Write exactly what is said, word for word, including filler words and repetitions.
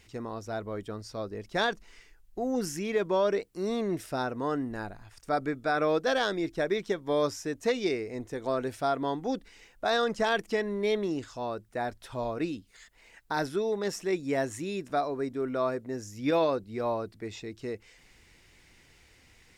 که ما آذربایجان صادر کرد، او زیر بار این فرمان نرفت و به برادر امیرکبیر که واسطه انتقال فرمان بود بیان کرد که نمیخواد در تاریخ از او مثل یزید و عبیدالله ابن زیاد یاد بشه که